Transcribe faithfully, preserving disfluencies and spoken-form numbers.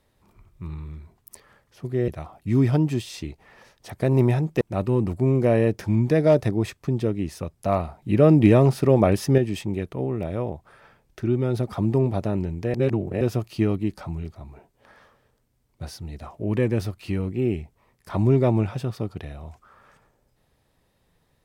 음, 소개다. 유현주 씨. 작가님이 한때 나도 누군가의 등대가 되고 싶은 적이 있었다. 이런 뉘앙스로 말씀해 주신 게 떠올라요. 들으면서 감동받았는데 오래돼서 기억이 가물가물. 맞습니다. 오래돼서 기억이 가물가물 하셔서 그래요.